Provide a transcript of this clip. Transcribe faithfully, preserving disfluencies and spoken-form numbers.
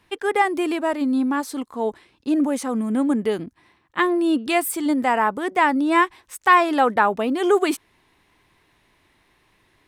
बे गोदान देलिभारिनि मासुलखौ इनभ'इसआव नुनो मोनदों। आंनि गेस सिलिन्डाराबो दानिया स्टाइलआव दावबायनो लुबै